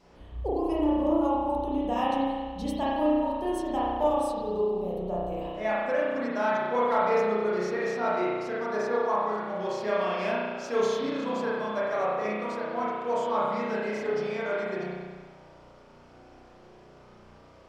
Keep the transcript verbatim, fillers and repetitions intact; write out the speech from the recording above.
O governador, na oportunidade, destacou a importância da posse do documento da terra. É a tranquilidade, pôr a cabeça no travesseiro e saber que se acontecer alguma coisa com você amanhã, seus filhos vão ser donos daquela terra, então você pode pôr sua vida ali, seu dinheiro ali.